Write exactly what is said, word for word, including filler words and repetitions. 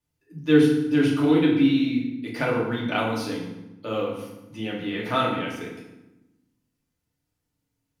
There's there's going to be a kind of a rebalancing of the NBA economy, I think.